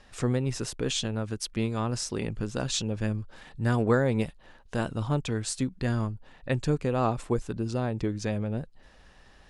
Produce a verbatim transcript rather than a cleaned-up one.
from any suspicion of its being honestly in possession of him, now wearing it, that the hunter stooped down and took it off with the design to examine it.